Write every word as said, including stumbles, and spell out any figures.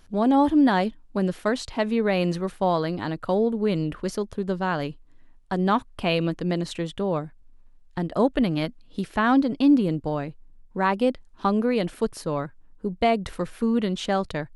One autumn night, when the first heavy rains were falling and a cold wind whistled through the valley, a knock came at the minister's door, and opening it, he found an Indian boy, ragged, hungry and footsore, who begged for food and shelter,